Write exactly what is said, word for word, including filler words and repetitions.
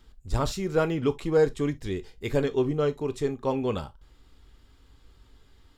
ঝাঁসির রানি লক্ষ্মীবাঈয়ের চরিত্রে এখানে অভিনয় করছেন কঙ্গনা